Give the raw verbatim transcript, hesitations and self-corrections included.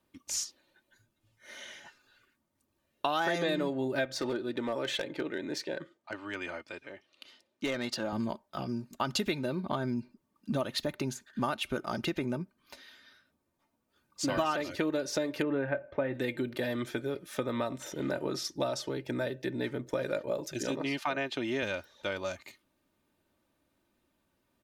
Fremantle will absolutely demolish St Kilda in this game. I really hope they do. Yeah, me too. I'm not. I'm. I'm tipping them. I'm not expecting much, but I'm tipping them. Sorry, but St Kilda. St Kilda had played their good game for the for the month, and that was last week, and they didn't even play that well. To it's be honest. A new financial year, though. Like,